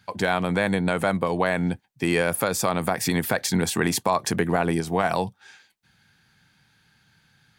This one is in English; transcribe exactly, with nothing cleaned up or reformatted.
lockdown. And then in November, when the uh, first sign of vaccine effectiveness really sparked a big rally as well.